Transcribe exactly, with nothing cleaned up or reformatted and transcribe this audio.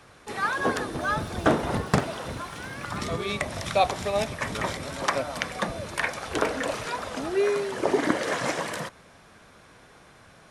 Are we stopping for lunch? Okay.